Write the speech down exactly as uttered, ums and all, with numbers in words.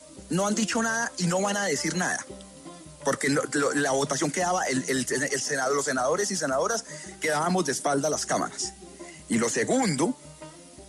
no han dicho nada y no van a decir nada. Porque lo, lo, la votación quedaba, el, el, el senado, los senadores y senadoras quedábamos de espalda a las cámaras. Y lo segundo